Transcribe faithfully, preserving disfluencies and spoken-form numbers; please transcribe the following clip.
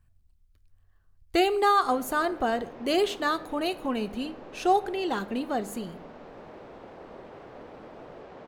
તેમના અવસાન પર દેશના ખૂણે ખૂણેથી શોકની લાગણી વરસી.